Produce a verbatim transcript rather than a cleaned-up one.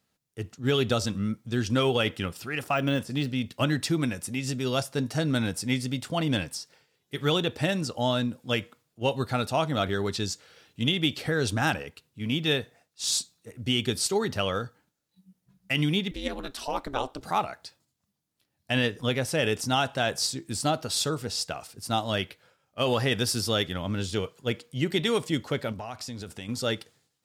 it really doesn't, there's no like, you know, three to five minutes. It needs to be under two minutes. It needs to be less than ten minutes. It needs to be twenty minutes. It really depends on like what we're kind of talking about here, which is you need to be charismatic. You need to be a good storyteller, and you need to be able to talk about the product. And it, like I said, it's not that, it's not the surface stuff. It's not like, oh, well, hey, this is like, you know, I'm going to just do it. Like you could do a few quick unboxings of things. Like